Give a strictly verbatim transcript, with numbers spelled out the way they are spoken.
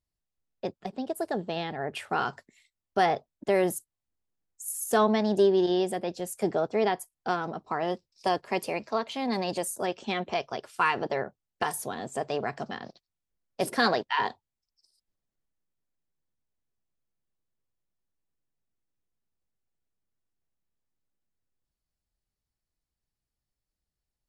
it, I think it's like a van or a truck, but there's so many D V Ds that they just could go through. That's um, a part of the Criterion Collection, and they just like handpick like five of their best ones that they recommend. It's kind of like that.